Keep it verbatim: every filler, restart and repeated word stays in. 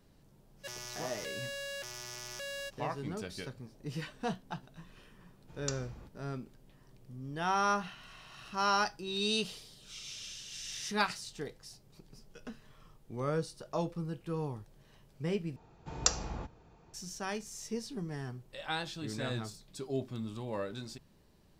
Hey. Parking ticket. Stuck in, yeah. uh, um. Naha-i-shastrix. Where's to open the door? Maybe. Exercise Scissor Man. It actually you said to open the door. It didn't say.